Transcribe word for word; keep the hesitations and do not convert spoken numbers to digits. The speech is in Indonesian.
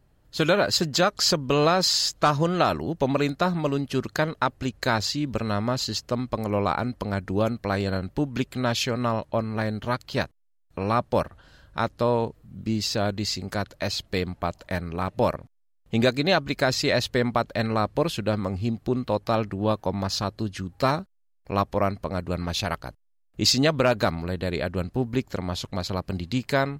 Saudara, sejak sebelas tahun lalu, pemerintah meluncurkan aplikasi bernama Sistem Pengelolaan Pengaduan Pelayanan Publik Nasional Online Rakyat, Lapor, atau bisa disingkat S P empat N Lapor. Hingga kini aplikasi S P empat N Lapor sudah menghimpun total dua koma satu juta laporan pengaduan masyarakat. Isinya beragam, mulai dari aduan publik termasuk masalah pendidikan,